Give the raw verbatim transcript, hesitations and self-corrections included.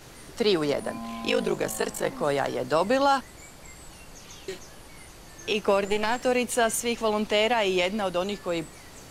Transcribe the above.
Tri u jedan. I udruga Srce koja je dobila i koordinatorica svih volontera i jedna od onih koji